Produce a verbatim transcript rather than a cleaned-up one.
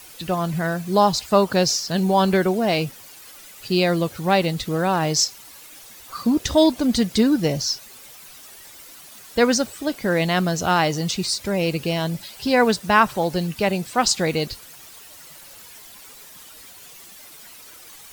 on her, lost focus, and wandered away. Pierre looked right into her eyes. Who told them to do this? There was a flicker in Emma's eyes, and she strayed again. Pierre was baffled and getting frustrated.